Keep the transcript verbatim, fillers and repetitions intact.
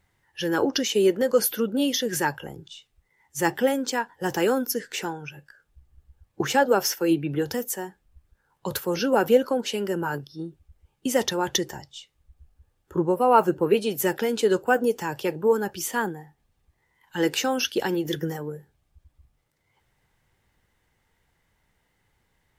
że nauczy się jednego z trudniejszych zaklęć, zaklęcia latających książek. Usiadła w swojej bibliotece, otworzyła wielką księgę magii i zaczęła czytać. Próbowała wypowiedzieć zaklęcie dokładnie tak, jak było napisane, ale książki ani drgnęły.